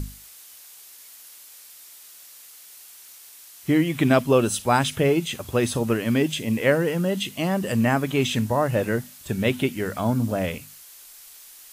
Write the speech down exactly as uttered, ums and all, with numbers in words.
Here you can upload a splash page, a placeholder image, an error image, and a navigation bar header to make it your own way.